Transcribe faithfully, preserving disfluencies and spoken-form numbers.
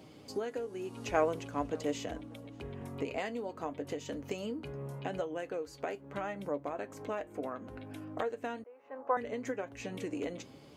LEGO League Challenge Competition. The annual competition theme and the LEGO Spike Prime robotics platform are the foundation for an introduction to the engineering